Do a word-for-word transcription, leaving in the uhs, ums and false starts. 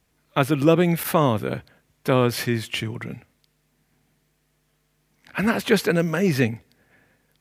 as a loving father does his children. And that's just an amazing,